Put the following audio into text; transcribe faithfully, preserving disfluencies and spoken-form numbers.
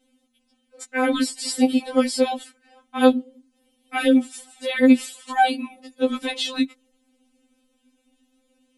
I was just thinking to myself, I'm, I'm very frightened of eventually